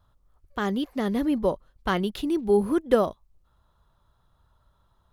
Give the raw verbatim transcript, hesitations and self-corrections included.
পানীত নানামিব। পানীখিনি বহুত দ!